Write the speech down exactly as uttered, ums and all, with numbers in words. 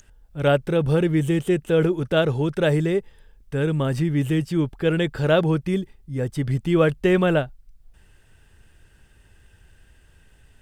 रात्रभर विजेचे चढउतार होत राहिले तर माझी विजेची उपकरणे खराब होतील याची भीती वाटतेय मला.